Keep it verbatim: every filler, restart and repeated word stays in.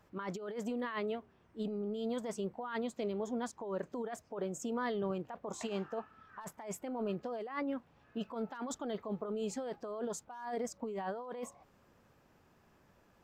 mayores de un año y niños de cinco años tenemos unas coberturas por encima del noventa por ciento hasta este momento del año y contamos con el compromiso de todos los padres, cuidadores.